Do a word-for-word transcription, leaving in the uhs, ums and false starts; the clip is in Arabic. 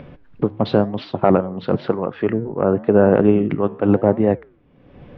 شوف مثلا نص حلقة من المسلسل وأقفله، وبعد كده أجي الوجبة اللي بعديها.